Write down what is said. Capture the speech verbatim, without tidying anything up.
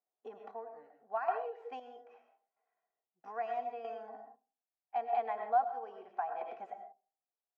important. Why do you think branding, and, and I love the way you defined it, because